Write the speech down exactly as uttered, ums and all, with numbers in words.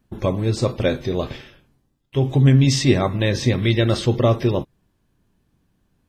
pa mu je zapretila. Tokom emisije Amnezija Miljana se obratila